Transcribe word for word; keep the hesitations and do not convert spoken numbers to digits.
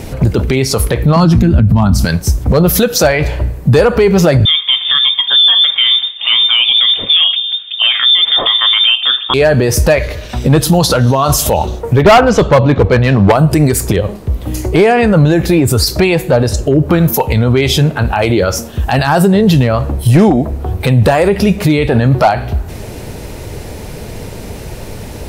with the pace of technological advancements. But on the flip side, there are papers like A I-based tech in its most advanced form. Regardless of public opinion, one thing is clear. A I in the military is a space that is open for innovation and ideas, and as an engineer, you can directly create an impact